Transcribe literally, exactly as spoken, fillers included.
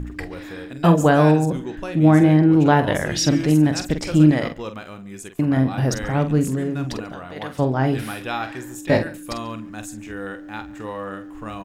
a well-worn-in leather, something that's patinaed, that has probably lived a bit of a life. In my dock is the standard phone, messenger, app drawer, Chrome.